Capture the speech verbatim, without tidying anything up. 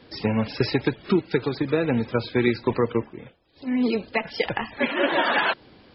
Sì, ma se siete tutte così belle mi trasferisco proprio qui. You betcha.